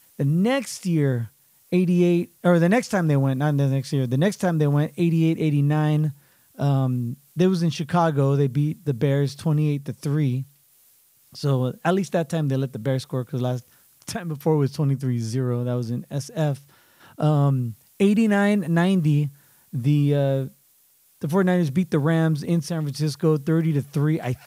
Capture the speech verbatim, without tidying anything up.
The next year, eighty-eight, or the next time they went, not the next year, the next time they went, eighty-eight eighty-nine, um, they was in Chicago. They beat the Bears twenty-eight to three. So at least that time they let the Bears score, because last time before was twenty-three zero. That was in S F. Um, eighty-nine ninety, the uh, the 49ers beat the Rams in San Francisco thirty to three. I